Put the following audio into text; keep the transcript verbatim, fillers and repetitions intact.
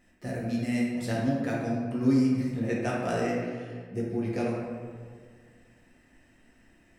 terminé, o sea, nunca concluí la etapa de, de publicarlo.